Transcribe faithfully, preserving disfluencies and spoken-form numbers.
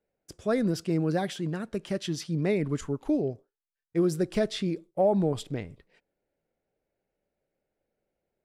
play in this game was actually not the catches he made, which were cool. It was the catch he almost made.